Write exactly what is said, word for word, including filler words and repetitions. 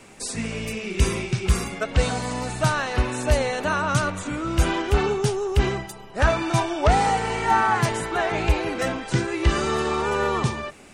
See, the things I am saying are true, and the way I explain them to you